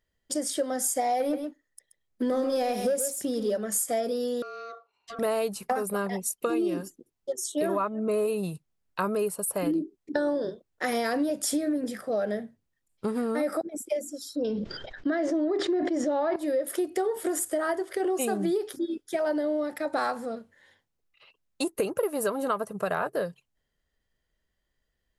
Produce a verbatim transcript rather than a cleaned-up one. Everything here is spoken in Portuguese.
Assisti uma série, o nome é Respire, é uma série médicas na Espanha. Eu amei, amei essa série. Então, é, a minha tia me indicou, né? Uhum. Aí eu comecei a assistir. Mas no último episódio eu fiquei tão frustrada porque eu não Sim. sabia que, que ela não acabava. E tem previsão de nova temporada?